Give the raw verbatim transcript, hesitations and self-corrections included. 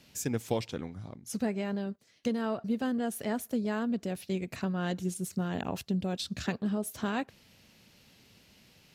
eine Vorstellung haben. Super gerne. Genau, wir waren das erste Jahr mit der Pflegekammer dieses Mal auf dem Deutschen Krankenhaustag.